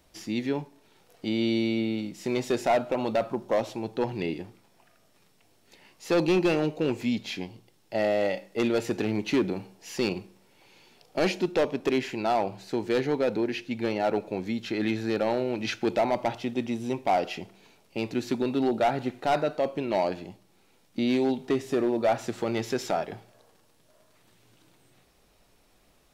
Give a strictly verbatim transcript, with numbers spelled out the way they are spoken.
possível e, se necessário, para mudar para o próximo torneio. Se alguém ganhou um convite, é, ele vai ser transmitido? Sim. Antes do top três final, se houver jogadores que ganharam o convite, eles irão disputar uma partida de desempate entre o segundo lugar de cada top nove e o terceiro lugar, se for necessário.